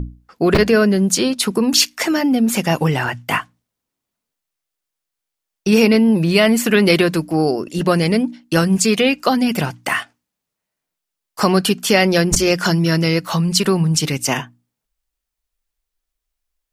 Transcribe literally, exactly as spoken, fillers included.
오래되었는지 조금 시큼한 냄새가 올라왔다. 이해는 미안수를 내려두고 이번에는 연지를 꺼내 들었다. 거무튀튀한 연지의 겉면을 검지로 문지르자